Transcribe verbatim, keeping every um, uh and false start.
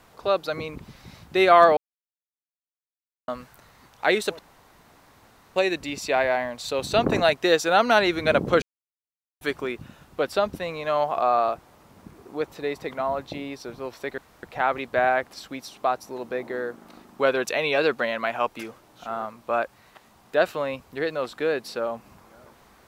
clubs, I mean, they are. Um, I used to play the D C I irons, so something like this, and I'm not even going to push specifically, but something, you know, uh, with today's technologies, there's a little thicker cavity back, the sweet spot's a little bigger. Whether it's any other brand might help you, sure. um, but definitely you're hitting those good. So.